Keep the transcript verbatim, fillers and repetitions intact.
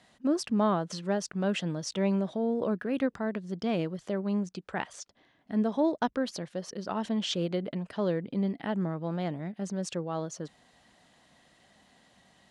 Most moths rest motionless during the whole or greater part of the day with their wings depressed, and the whole upper surface is often shaded and colored in an admirable manner, as Mister Wallace has